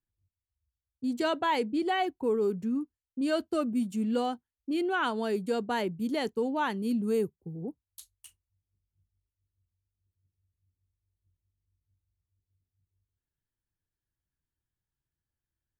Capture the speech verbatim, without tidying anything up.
Ìjọba ìbílẹ̀ Ìkòròdú ni ó tóbi jùlọ nínú àwọn ìjọba ìbílẹ̀ tó wà nílùú Èkó.